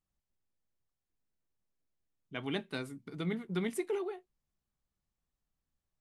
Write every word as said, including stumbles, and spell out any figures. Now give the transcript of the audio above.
La pulenta, sí, dos mil dos mil cinco la wea.